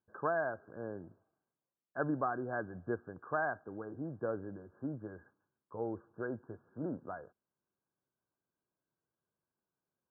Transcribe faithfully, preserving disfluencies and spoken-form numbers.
craft, and everybody has a different craft. The way he does it is he just goes straight to sleep. Like,